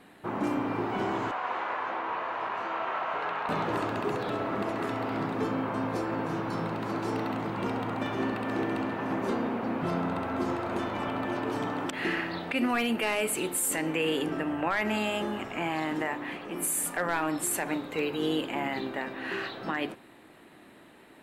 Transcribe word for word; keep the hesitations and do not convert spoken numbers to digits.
Good morning guys, it's Sunday in the morning and uh, it's around seven thirty and uh, my